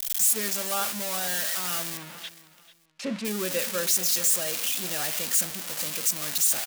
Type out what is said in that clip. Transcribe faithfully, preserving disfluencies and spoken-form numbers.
there's a lot more um, to do with it versus just like, you know, I think some people think it's more just